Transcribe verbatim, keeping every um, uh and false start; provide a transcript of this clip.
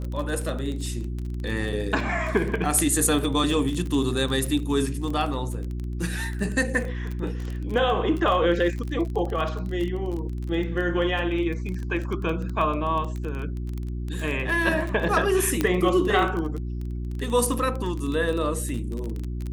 honestamente, é... assim, você sabe que eu gosto de ouvir de tudo, né? Mas tem coisa que não dá não, sério. Não, então, eu já escutei um pouco, eu acho meio, meio vergonha alheia, assim, que você tá escutando, você fala, nossa... É, é mas assim, tem gosto tudo pra tudo. Tem gosto pra tudo, né? Não, assim, não...